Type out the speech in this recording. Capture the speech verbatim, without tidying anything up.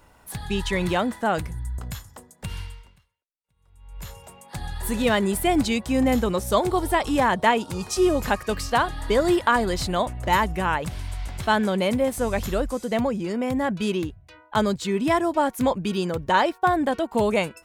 featuring Young Thug。次はにせんじゅうきゅうねんどの Song of the Year だいいちいを獲得した Billie Eilish の Bad Guy。ファンの年齢層が広いことでも有名なビリー。あのジュリア・ロバーツもビリーの大ファンだと公言。